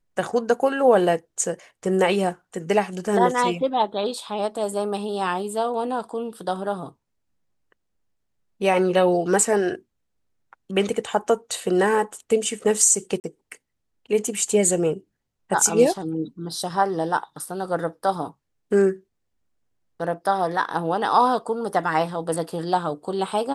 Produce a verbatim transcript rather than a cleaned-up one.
تاخد ده كله ولا ت- تمنعيها تديلها حدودها لا، انا النفسية؟ هسيبها تعيش حياتها زي ما هي عايزة، وانا هكون في ظهرها. يعني لو مثلا بنتك اتحطت في انها تمشي في نفس سكتك اللي انتي مشيتيها زمان، لا، هتسيبيها؟ مش هم- مش شهلة، لا، اصل انا جربتها. امم. جربتها، لا، هو انا اه هكون متابعاها وبذاكر لها وكل حاجة،